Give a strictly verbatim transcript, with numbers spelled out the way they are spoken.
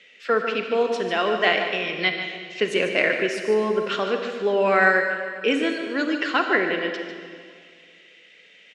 For people to know that in physiotherapy school, the pelvic floor isn't really covered in a